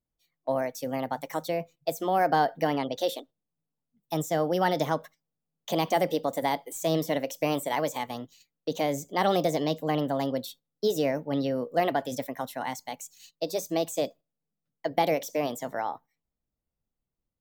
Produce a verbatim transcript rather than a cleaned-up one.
or to learn about the culture. It's more about going on vacation. And so we wanted to help connect other people to that same sort of experience that I was having, because not only does it make learning the language easier when you learn about these different cultural aspects, it just makes it a better experience overall.